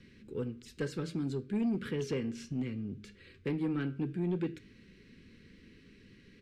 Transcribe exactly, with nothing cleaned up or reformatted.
Und das, was man so Bühnenpräsenz nennt, wenn jemand eine Bühne betritt,